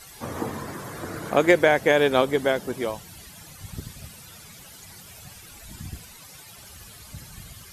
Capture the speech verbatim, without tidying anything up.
I'll get back at it and I'll get back with y'all.